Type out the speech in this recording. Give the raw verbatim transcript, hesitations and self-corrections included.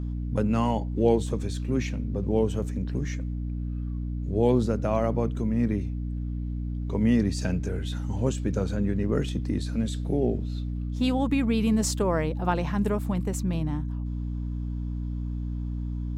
but not walls of exclusion, but walls of inclusion. Walls that are about community, community centers, hospitals and universities and schools. He will be reading the story of Alejandro Fuentes Mena,